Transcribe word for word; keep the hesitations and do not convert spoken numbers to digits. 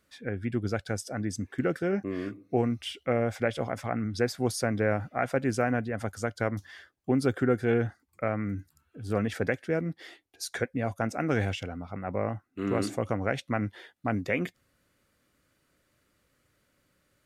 äh, wie du gesagt hast, an diesem Kühlergrill mhm. und äh, vielleicht auch einfach an dem Selbstbewusstsein der Alpha-Designer, die einfach gesagt haben, unser Kühlergrill ähm, soll nicht verdeckt werden. Das könnten ja auch ganz andere Hersteller machen, aber mhm. du hast vollkommen recht, man, man denkt,